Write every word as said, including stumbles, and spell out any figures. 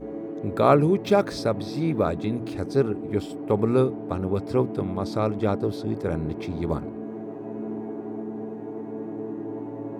گالہو چھِ اکھ سبزی واجیٚنۍ کھیژر یۄس توٚمُلہٕ، پنہٕ ؤتھرو تہٕ مسالہٕ جاتو سۭتۍ رننہٕ چھِ یِوان۔